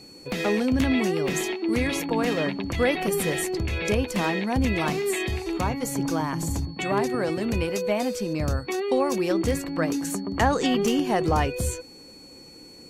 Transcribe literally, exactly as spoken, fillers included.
aluminum wheels, rear spoiler, brake assist, daytime running lights, privacy glass, driver illuminated vanity mirror, four-wheel disc brakes, L E D headlights.